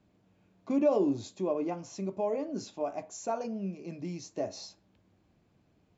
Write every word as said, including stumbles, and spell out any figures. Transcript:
Kudos to our young Singaporeans for excelling in these tests.